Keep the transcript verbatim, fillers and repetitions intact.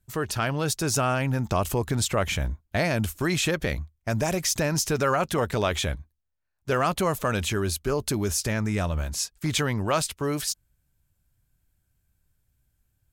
for timeless design and thoughtful construction, and free shipping, and that extends to their outdoor collection. Their outdoor furniture is built to withstand the elements, featuring rust-proof